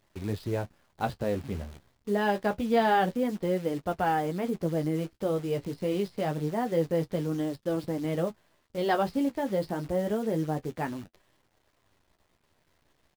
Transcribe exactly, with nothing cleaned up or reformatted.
la Iglesia hasta el final. La capilla ardiente del Papa Emérito Benedicto dieciséis se abrirá desde este lunes dos de enero en la Basílica de San Pedro del Vaticano.